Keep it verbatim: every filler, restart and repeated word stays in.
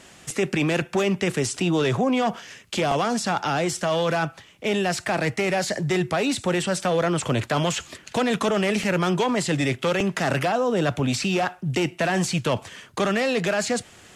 Este primer puente festivo de junio que avanza a esta hora en las carreteras del país. Por eso hasta ahora nos conectamos con el coronel Germán Gómez, el director encargado de la Policía de Tránsito. Coronel, gracias